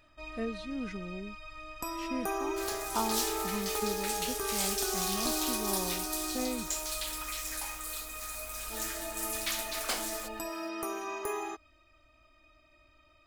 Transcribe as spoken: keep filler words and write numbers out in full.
As usual, she hopped out onto the brick-like and mossy wall, saying,